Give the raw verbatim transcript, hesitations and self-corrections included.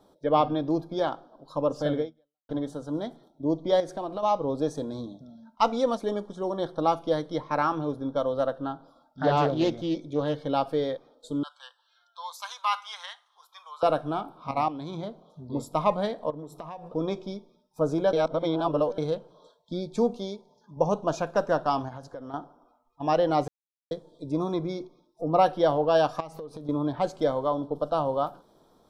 जब आपने दूध पिया खबर फैल गई कि नबी सल्लल्लाहु अलैहि वसल्लम ने दूध पिया, इसका मतलब आप रोजे से नहीं है। अब ये मसले में कुछ लोगों ने इख्तलाफ किया है कि हराम है उस दिन का रोजा रखना या ये कि जो है खिलाफे सुन्नत है। तो सही बात ये है उस दिन रोजा रखना हराम नहीं है, मुस्तहब है। और मुस्तहब होने की फजीलत या तबीना बलौती है कि चूँकि बहुत मशक्क़त का काम है हज करना। हमारे नाज़रीन जिन्होंने भी उम्रा किया होगा या ख़ास तौर से जिन्होंने हज किया होगा उनको पता होगा